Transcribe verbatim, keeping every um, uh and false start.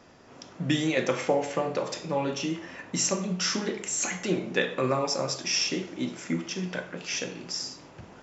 Being at the forefront of technology is something truly exciting that allows us to shape its future directions